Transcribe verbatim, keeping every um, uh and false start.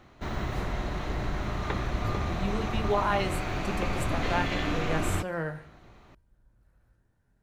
You would be wise to take a step back and go, yes, sir.